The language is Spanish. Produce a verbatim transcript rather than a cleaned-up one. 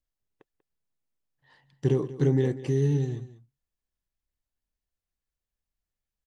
Pero, pero mira que,